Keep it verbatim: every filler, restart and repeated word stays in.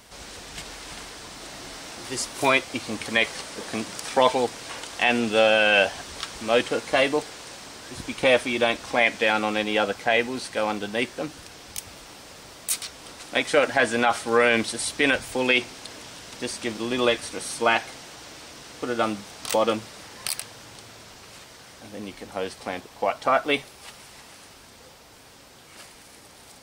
At this point you can connect the throttle and the motor cable. Just be careful you don't clamp down on any other cables, go underneath them. Make sure it has enough room, so spin it fully, just give it a little extra slack, put it on the bottom, and then you can hose clamp it quite tightly.